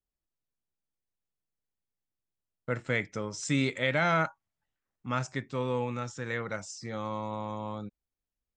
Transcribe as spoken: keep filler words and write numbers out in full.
Perfecto. Sí, era más que todo una celebración